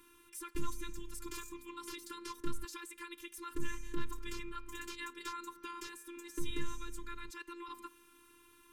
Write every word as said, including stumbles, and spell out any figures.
Sag aus deren Todeskonzept und wunderst dich dann noch, dass der Scheiße keine Klicks macht, hä? Einfach behindert, wär die R B A noch da, wärst du nicht hier, weil sogar dein Scheitern nur auf der